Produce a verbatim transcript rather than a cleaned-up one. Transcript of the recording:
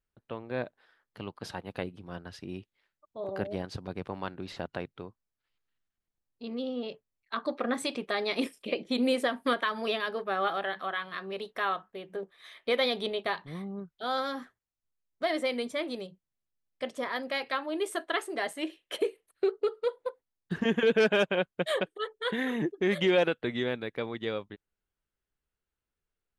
atau enggak keluh kesahnya kayak gimana sih Oh, pekerjaan sebagai pemandu wisata itu? ini aku pernah sih ditanyain kayak gini sama tamu yang aku bawa orang orang Amerika waktu itu. Dia tanya gini, Kak, Hmm, eh, bahasa Indonesia gini, kerjaan kayak kamu ini stres nggak sih? Gitu. Gimana tuh? Gimana kamu jawabnya?